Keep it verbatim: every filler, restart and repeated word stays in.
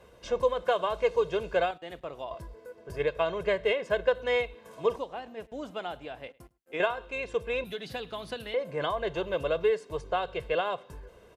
हुकूमत का वाक़े को जुर्म करार देने पर गौर। वज़ीर कानून कहते हैं इस हरकत ने मुल्क को गैर महफूज बना दिया है। इराक की सुप्रीम जुडिशल काउंसिल ने घिनौने जुर्म में मुलव्विस गुस्ताख के खिलाफ